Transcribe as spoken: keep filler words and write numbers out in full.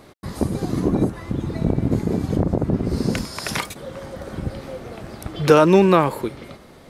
Да ну нахуй.